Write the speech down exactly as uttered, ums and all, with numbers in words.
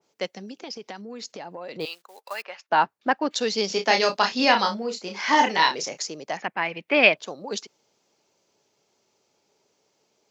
että miten sitä muistia voi niin kuin oikeastaan, mä kutsuisin sitä jopa hieman muistin härnäämiseksi, mitä sä Päivi teet sun muistin.